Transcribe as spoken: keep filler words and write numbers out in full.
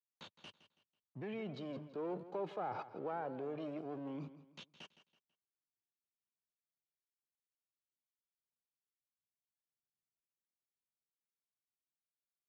bíríìjì tó kọ́fà wà lórí omi.